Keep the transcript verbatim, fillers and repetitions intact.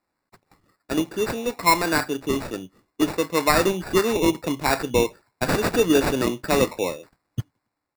An increasingly common application is for providing hearing aid compatible assistive listening color cores.